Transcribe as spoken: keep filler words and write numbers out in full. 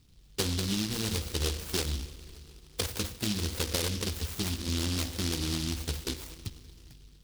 El domingo de resurrección, estos timbres tocaron procesión en una imagen del niño Jesús.